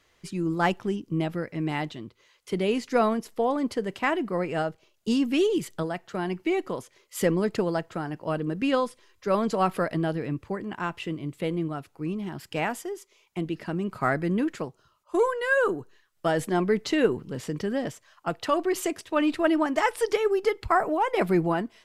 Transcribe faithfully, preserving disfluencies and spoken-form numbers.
you likely never imagined. Today's drones fall into the category of E Vs, electronic vehicles. Similar to electronic automobiles, drones offer another important option in fending off greenhouse gases and becoming carbon neutral. Who knew? Buzz number two, listen to this. October sixth, twenty twenty-one, that's the day we did part one, everyone.